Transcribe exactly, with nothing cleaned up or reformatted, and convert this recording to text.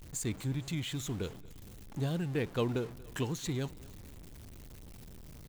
Security issues ഉണ്ട്. ഞാൻ എന്റെ അക്കൗണ്ട് ക്ലോസ് ചെയ്യാൻ